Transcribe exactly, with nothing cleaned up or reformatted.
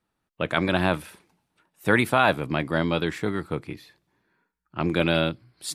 Like, I'm going to have thirty-five of my grandmother's sugar cookies. I'm going to